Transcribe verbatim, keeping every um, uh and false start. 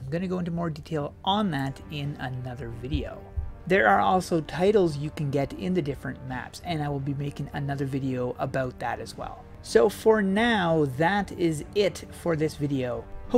I'm going to go into more detail on that in another video. There are also titles you can get in the different maps, and I will be making another video about that as well. So for now, that is it for this video.